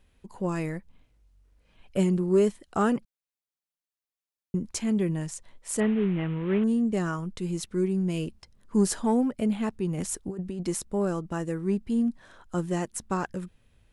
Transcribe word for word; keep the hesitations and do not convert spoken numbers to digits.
choir, and with untenderness sending them ringing down to his brooding mate, whose home and happiness would be despoiled by the reaping of that spot of